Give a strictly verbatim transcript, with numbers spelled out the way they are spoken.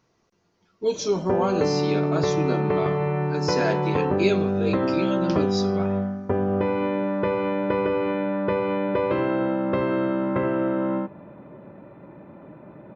Ur ttruḥuɣ ara ssya, ɣas ulamma ad sɛeddiɣ iḍ dagi alamma d ṣṣbeḥ.